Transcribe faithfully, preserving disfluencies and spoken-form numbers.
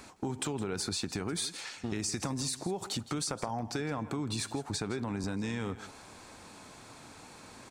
autour de la société russe. Et c'est un discours qui peut s'apparenter un peu au discours, vous savez, dans les années... Euh,